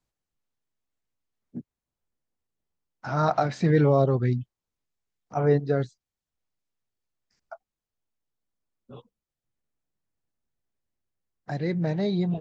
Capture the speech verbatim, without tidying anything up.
हाँ, civil war हो गई, अवेंजर्स। अरे मैंने ये